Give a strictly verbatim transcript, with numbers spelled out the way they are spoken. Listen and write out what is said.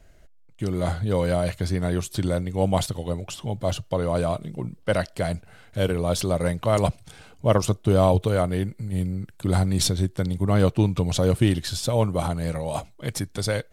Kyllä, joo, ja ehkä siinä just silleen niin kuin omasta kokemuksesta, kun on päässyt paljon ajaa niin kuin peräkkäin erilaisilla renkailla varustettuja autoja, niin, niin kyllähän niissä sitten niin kuin ajotuntumassa, ajofiiliksessä on vähän eroa, että sitten se